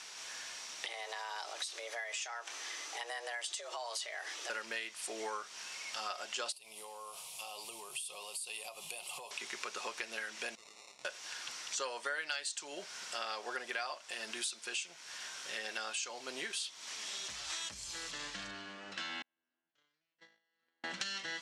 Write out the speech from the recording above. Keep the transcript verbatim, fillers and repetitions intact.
and uh, looks to be very sharp. And then there's two holes here that are made for uh, adjusting your uh, lures. So let's say you have a bent hook, you could put the hook in there and bend it. So a very nice tool. Uh, we're going to get out and do some fishing and uh, show them in use.